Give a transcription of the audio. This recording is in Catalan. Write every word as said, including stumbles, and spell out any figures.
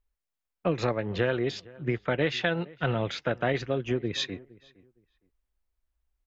Els evangelis difereixen en els detalls del judici.